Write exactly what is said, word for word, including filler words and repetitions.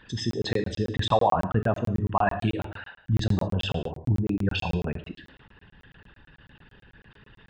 Så sidder jeg og taler til, at det sover aldrig, derfor vil vi jo bare agere, ligesom når man sover, uden egentlig at sove rigtigt.